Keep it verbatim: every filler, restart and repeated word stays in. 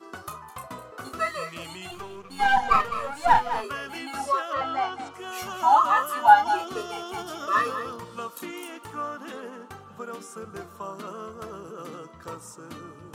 Vreau să le fac casă.